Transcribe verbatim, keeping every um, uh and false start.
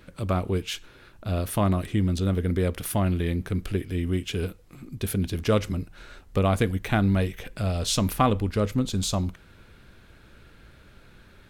about which uh, finite humans are never going to be able to finally and completely reach a definitive judgment. But I think we can make uh, some fallible judgments in some